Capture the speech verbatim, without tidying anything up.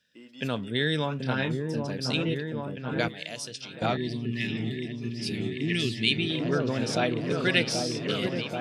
Been a very long time since I've seen it. I've got my S S G goggles on now. So who knows, maybe we're going to side with the critics.